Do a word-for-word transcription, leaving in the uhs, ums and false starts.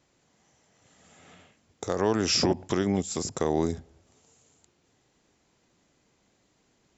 король и шут прыгнуть со скалы